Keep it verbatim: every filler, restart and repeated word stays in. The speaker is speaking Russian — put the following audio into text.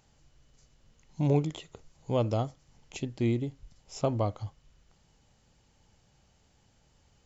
мультик вода четыре собака